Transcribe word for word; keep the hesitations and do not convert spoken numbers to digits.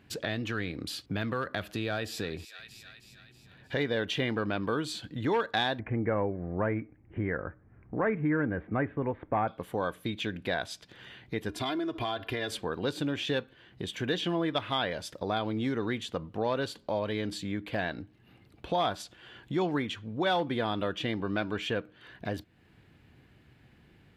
and dreams. Member F D I C. Hey there, chamber members. Your ad can go right here. Right here in this nice little spot before our featured guest. It's a time in the podcast where listenership is traditionally the highest, allowing you to reach the broadest audience you can. Plus, you'll reach well beyond our chamber membership as